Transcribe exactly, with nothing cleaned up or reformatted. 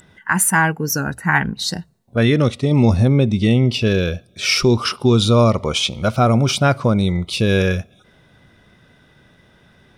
اثرگذارتر میشه. و یه نکته مهم دیگه این که شکرگزار باشیم و فراموش نکنیم که